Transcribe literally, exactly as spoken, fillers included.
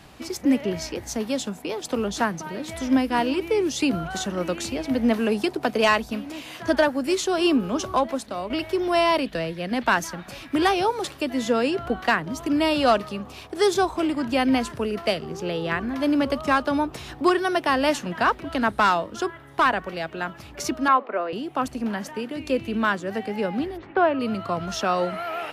στην εκκλησία της Αγίας Σοφίας στο Λος Άντζελες, τους μεγαλύτερους ύμνους της Ορθοδοξίας με την ευλογία του Πατριάρχη. Θα τραγουδήσω ύμνους όπως το «Γλυκή μου εαρή το έγενε πάσε». Μιλάει όμως και για τη ζωή που κάνει στη Νέα Υόρκη. «Δεν ζω χολιγουντιανές πολυτέλειες», λέει η Άννα, «δεν είμαι τέτοιο άτομο. Μπορεί να με καλέσουν κάπου και να πάω. Ζω πάρα πολύ απλά. Ξυπνάω πρωί, πάω στο γυμναστήριο και ετοιμάζω εδώ και δύο μήνες το ελληνικό μου σοου».